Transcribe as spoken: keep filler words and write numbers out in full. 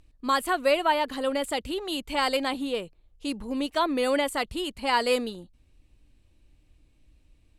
माझा वेळ वाया घालवण्यासाठी मी इथे आले नाहीये! ही भूमिका मिळवण्यासाठी इथे आलेय मी.